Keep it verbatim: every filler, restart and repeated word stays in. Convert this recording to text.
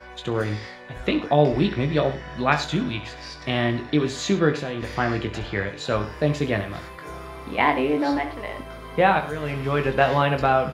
story, I think all week, maybe all last two weeks, and it was super exciting to finally get to hear it. So thanks again, Emma. Yeah, dude, don't mention it. Yeah, I really enjoyed it. That line about